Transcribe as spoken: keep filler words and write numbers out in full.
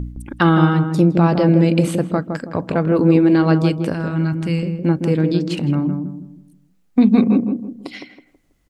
A tím pádem my i se pak opravdu umíme naladit na ty, na ty rodiče. No.